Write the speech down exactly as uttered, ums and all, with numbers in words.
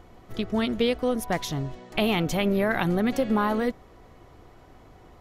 fifty point vehicle inspection, and ten year unlimited mileage.